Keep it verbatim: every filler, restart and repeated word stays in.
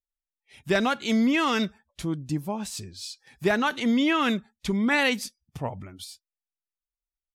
They are not immune to divorces. They are not immune to marriage problems.